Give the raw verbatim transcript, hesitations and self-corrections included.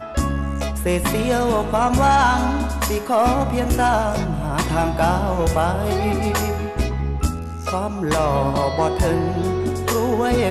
เศษเสี้ยวความหวังสิขอเพียงสร้างหาทางก้าวไปความหล่อบ่ถึงรวย